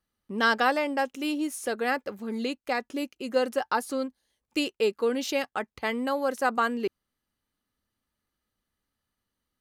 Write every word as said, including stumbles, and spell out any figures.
नागालँडांतली ही सगळ्यांत व्हडली कॅथलिक इगर्ज आसून ती एकुणशे अठ्ठ्याण्णव वर्सा बांदली.